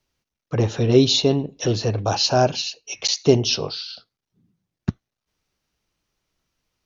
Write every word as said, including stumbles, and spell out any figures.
Prefereixen els herbassars extensos.